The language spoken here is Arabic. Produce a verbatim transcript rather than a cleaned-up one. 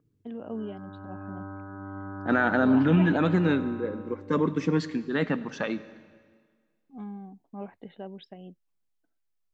حلو قوي يعني بصراحة هناك. انا انا من ضمن واحلى. الاماكن اللي اللي روحتها برضو شبه اسكندريه كانت بورسعيد. امم ما روحتش لا بورسعيد.